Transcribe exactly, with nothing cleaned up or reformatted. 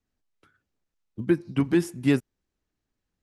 Du bist, du bist dir